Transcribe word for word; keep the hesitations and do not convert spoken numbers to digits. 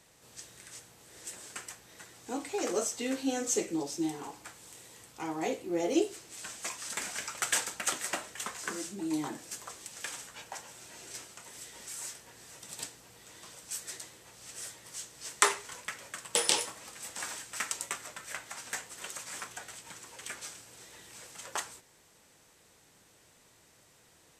Okay, let's do hand signals now. All right, you ready? Good man.